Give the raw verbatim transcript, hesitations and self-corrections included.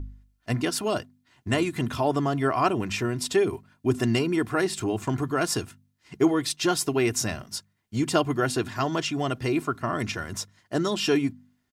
And guess what? Now you can call them on your auto insurance too with the Name Your Price tool from Progressive. It works just the way it sounds. You tell Progressive how much you want to pay for car insurance, and they'll show you